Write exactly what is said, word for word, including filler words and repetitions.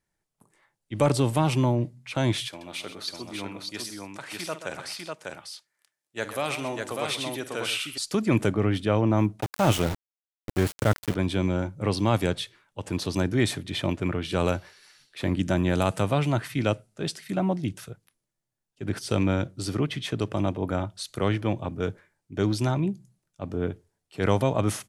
I bardzo ważną częścią naszego studium jest ta chwila teraz. Chwila teraz. Jak ważną, jak to właściwie to też studium tego rozdziału nam pokaże, gdy w trakcie będziemy rozmawiać o tym, co znajduje się w dziesiątym rozdziale Księgi Daniela. Ta ważna chwila to jest chwila modlitwy, kiedy chcemy zwrócić się do Pana Boga z prośbą, aby był z nami, aby kierował, aby w